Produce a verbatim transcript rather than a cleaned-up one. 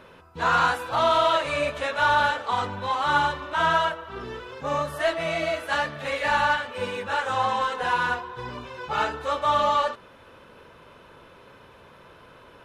دست‌هایی که بر آن محمد بوسه می‌زد که یعنی برادر بر تو باد